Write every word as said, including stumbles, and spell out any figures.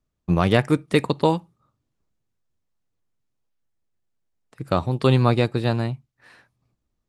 真逆ってこと？てか、本当に真逆じゃない？